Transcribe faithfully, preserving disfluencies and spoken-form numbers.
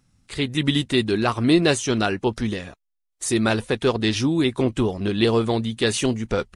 Crédibilité de l'armée nationale populaire. Ces malfaiteurs déjouent et contournent les revendications du peuple.